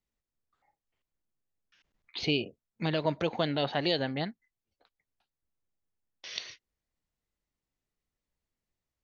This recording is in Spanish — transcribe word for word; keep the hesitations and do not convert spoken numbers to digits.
Sí, me lo compré cuando salió también.